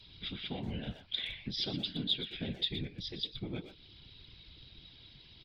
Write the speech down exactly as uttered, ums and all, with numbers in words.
of a formula is sometimes referred to as its product.